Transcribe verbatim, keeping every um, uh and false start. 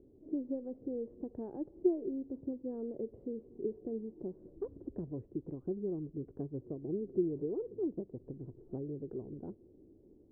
że właśnie jest taka akcja i postanowiłam przyjść, spędzić czas. A z ciekawości trochę wzięłam wnuczka ze sobą. Nigdy nie byłam, chciałam zobaczyć, jak to fajnie wygląda.